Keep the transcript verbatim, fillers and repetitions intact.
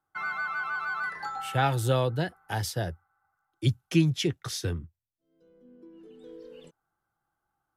Shahzoda Asad. Ikkinchi qism.